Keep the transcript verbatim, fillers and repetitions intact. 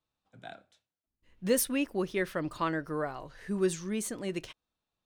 about. This week, we'll hear from Conor Gorell, who was recently the